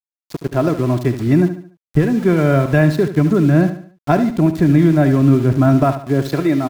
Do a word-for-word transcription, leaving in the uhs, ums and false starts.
所以他那个东西进，别人个单些根本呢，阿里中间没有那样那个蛮吧个小林呢，